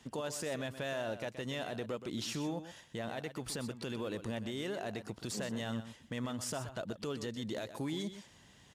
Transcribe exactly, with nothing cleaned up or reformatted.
Kuasa M F L katanya ada beberapa isu yang ada keputusan betul dibuat oleh pengadil, ada keputusan yang memang sah tak betul jadi diakui.